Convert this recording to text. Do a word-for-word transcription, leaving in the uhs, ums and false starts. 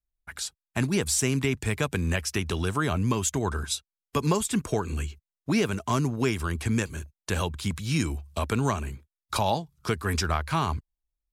And we have same-day pickup and next-day delivery on most orders. But most importantly, we have an unwavering commitment to help keep you up and running. Call, click Grainger dot com,